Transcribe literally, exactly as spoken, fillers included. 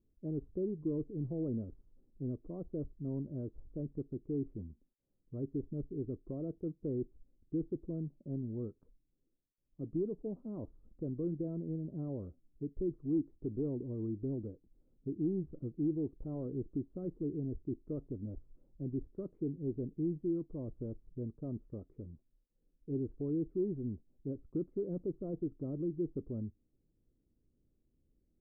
and a steady growth in holiness, in a process known as sanctification. Righteousness is a product of faith, discipline, and work. A beautiful house can burn down in an hour. It takes weeks to build or rebuild it. The ease of evil's power is precisely in its destructiveness, and destruction is an easier process than construction. It is for this reason that Scripture emphasizes godly discipline